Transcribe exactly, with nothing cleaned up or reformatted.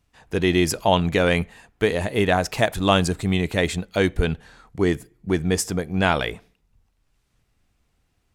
that it is ongoing, but it has kept lines of communication open with, with Mister McNally.